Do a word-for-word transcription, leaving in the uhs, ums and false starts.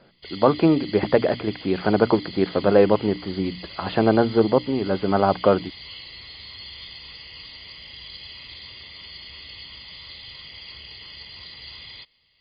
البالكينج بيحتاج اكل كتير، فانا باكل كتير فبلاقي بطني بتزيد. عشان انزل بطني لازم العب كارديو.